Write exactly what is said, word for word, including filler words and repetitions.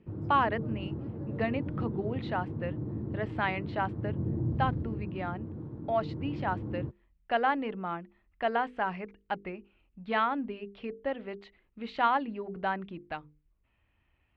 ਭਾਰਤ ਨੇ ਗਣਿਤ, ਖਗੋਲ ਸ਼ਾਸਤਰ, ਰਸਾਇਣ ਸ਼ਾਸਤਰ, ਧਾਤੂ ਵਿਗਿਆਨ, ਔਸ਼ਧੀ ਸ਼ਾਸਤਰ, ਕਲਾ ਨਿਰਮਾਣ, ਕਲਾ ਸਾਹਿਤ ਅਤੇ ਗਿਆਨ ਦੇ ਖੇਤਰ ਵਿੱਚ ਵਿਸ਼ਾਲ ਯੋਗਦਾਨ ਕੀਤਾ।